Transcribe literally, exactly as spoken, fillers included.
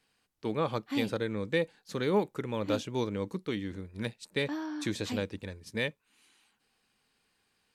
トが発見されるので、はい、それを車のダッシュボードに置くというふうにねして駐車しないといけないんですね。